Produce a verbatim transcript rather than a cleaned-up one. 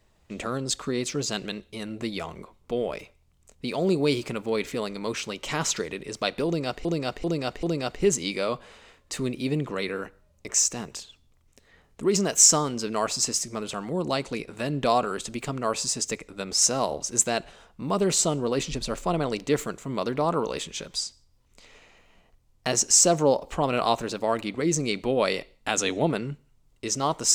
in turn creates resentment in the young boy. The only way he can avoid feeling emotionally castrated is by building up, building up, building up, building up his ego to an even greater extent. The reason that sons of narcissistic mothers are more likely than daughters to become narcissistic themselves is that mother-son relationships are fundamentally different from mother-daughter relationships. As several prominent authors have argued, raising a boy as a woman is not the